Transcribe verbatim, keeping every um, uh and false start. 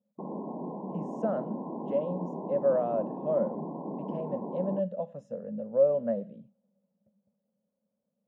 His son, James Everard Home, became an eminent officer in the Royal Navy.